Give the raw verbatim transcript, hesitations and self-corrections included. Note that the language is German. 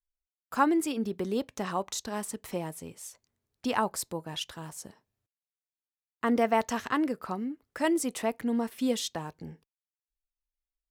Kommen Sie in die belebte Hauptstraße Pfersees, die Augsburger Straße. An der Wertach angekommen, können Sie Track Nummer vier starten.